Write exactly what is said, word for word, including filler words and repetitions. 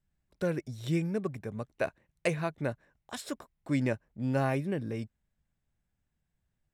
doctor ꯌꯦꯡꯅꯕꯒꯤꯗꯃꯛꯇ ꯑꯩꯍꯥꯛꯅ ꯑꯁꯨꯛ ꯀꯨꯏꯅ ꯉꯥꯏꯗꯨꯅ ꯂꯩ